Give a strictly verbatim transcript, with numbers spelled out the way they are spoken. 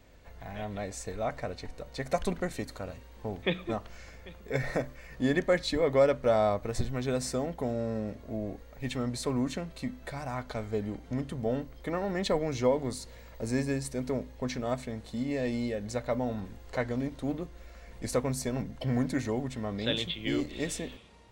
Ah, mas sei lá, cara, tinha que tá, tinha que tá tudo perfeito, caralho. Oh, não. E ele partiu agora pra, pra sétima geração com o Hitman Absolution, que, caraca, velho, muito bom. Porque normalmente alguns jogos, às vezes eles tentam continuar a franquia e eles acabam cagando em tudo. Isso tá acontecendo com muito jogo ultimamente. Silent Hill. E esse...